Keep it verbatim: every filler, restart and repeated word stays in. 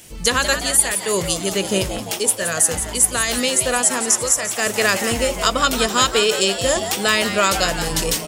जहाँ तक ये सेट होगी, ये देखें इस तरह से, इस लाइन में इस तरह से हम इसको सेट करके रख लेंगे। अब हम यहाँ पे एक लाइन ड्रा कर लेंगे।